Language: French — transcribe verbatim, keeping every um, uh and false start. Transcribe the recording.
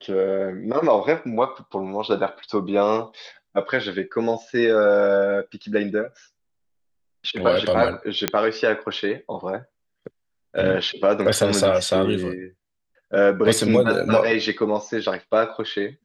Euh, non, mais en vrai, moi, pour le moment, j'adhère plutôt bien. Après, j'avais commencé euh, Peaky Blinders. Je sais pas, Ouais, j'ai pas pas, mal. j'ai pas réussi à accrocher, en vrai. Euh, Mhm. je sais pas, donc Ouais, ça ça, me dit ça, que ça arrive. Ouais. c'est euh, Moi, c'est Breaking moi, Bad, moi, pareil, j'ai commencé, j'arrive pas à accrocher.